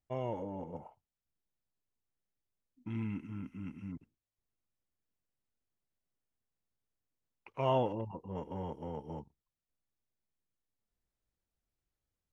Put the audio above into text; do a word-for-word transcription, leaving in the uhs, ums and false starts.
اه اه اه. أمم، أمم، أمم. اه اه اه اه اه اه.